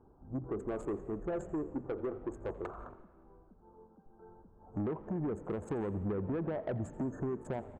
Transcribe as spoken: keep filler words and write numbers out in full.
гибкость носочной части и поддержку стопы. Легкий вес кроссовок для бега обеспечивается